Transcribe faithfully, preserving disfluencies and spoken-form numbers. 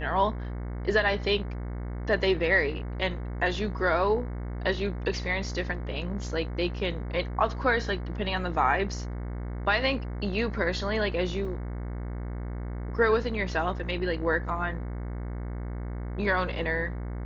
general is that I think that they vary, and as you grow, as you experience different things, like they can, and of course, like depending on the vibes, but I think you personally, like as you grow within yourself and maybe like work on your own inner